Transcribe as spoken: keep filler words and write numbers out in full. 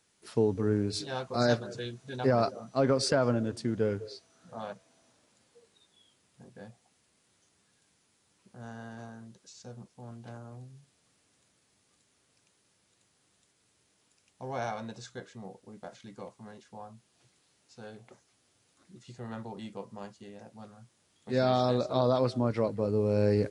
full brews. Yeah, I got I, seven too. Didn't yeah, I got seven in a two dose. Right. Okay. And seventh one down. I'll write out in the description what we've actually got from each one. So if you can remember what you got, Mikey, yeah, when I. Yeah, I'll, oh, that was my drop, by the way.